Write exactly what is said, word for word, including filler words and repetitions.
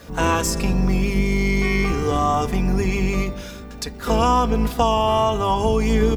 asking me lovingly to come and follow you.